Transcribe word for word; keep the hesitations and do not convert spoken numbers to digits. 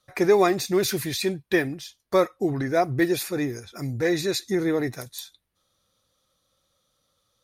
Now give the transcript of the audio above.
que deu anys no és suficient temps per oblidar velles ferides, enveges i rivalitats.